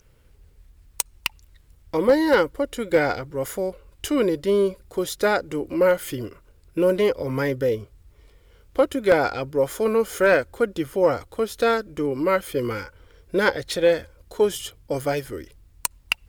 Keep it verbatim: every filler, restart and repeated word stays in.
Ɔman a Portugal aborɔfo too ne din Costa do Marfim no ne ɔman bɛn. Portugal aborɔfo no frɛ Cote d'Ivoire Costa do Marfim a na ɛkyerɛ Coast of Ivory.